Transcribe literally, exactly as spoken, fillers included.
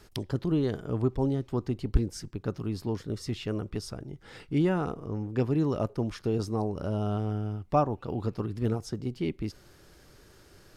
которые выполняют вот эти принципы, которые изложены в Священном Писании. И я говорил о том, что я знал э, пару, у которых двенадцать детей,